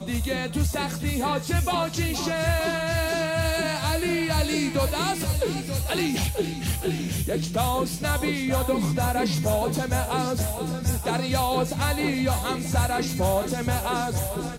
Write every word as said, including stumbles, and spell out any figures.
دیگه تو سختی ها چه باکیشه. علی علی دو دست علی یک تاست نبی و دخترش فاطمه است. دریاز علی و همسرش فاطمه است.